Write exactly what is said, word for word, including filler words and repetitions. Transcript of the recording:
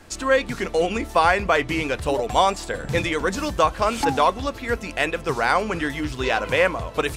Easter egg you can only find by being a total monster. In the original Duck Hunt, the dog will appear at the end of the round when you're usually out of ammo, but if